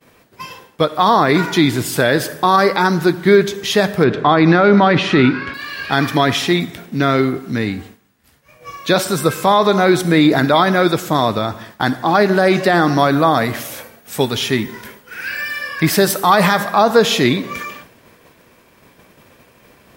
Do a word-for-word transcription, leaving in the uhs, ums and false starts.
But I, Jesus says, I am the good shepherd. I know my sheep, and my sheep know me. Just as the Father knows me, and I know the Father, and I lay down my life for the sheep. He says, I have other sheep